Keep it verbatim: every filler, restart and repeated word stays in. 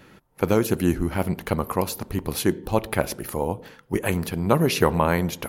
For those of you who haven't come across the People Soup podcast before, we aim to nourish your mind to